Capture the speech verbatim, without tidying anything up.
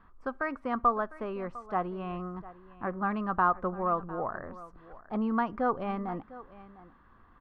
So for example, let's say you're studying or learning about the world wars, and you might go in and